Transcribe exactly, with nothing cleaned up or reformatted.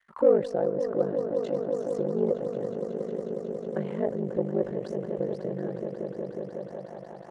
Of course, I was glad of the chance to see Edith again. I hadn't been with her since Thursday night.